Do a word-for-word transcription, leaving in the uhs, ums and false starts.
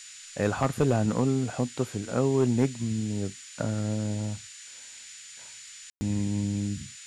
الحرف اللي هنقول نحطه في الأول نجم يبقى